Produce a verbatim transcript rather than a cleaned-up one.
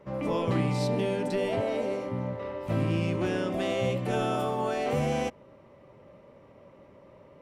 For each new day, He will make a way.